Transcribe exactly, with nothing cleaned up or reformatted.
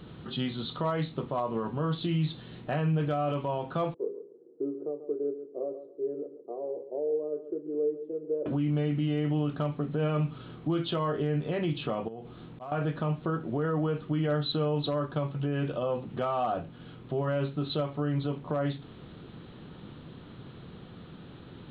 Jesus Christ, the Father of mercies, and the God of all comfort, who comforteth us in our, all our tribulation, that we may be able to comfort them which are in any trouble, by the comfort wherewith we ourselves are comforted of God. For as the sufferings of Christ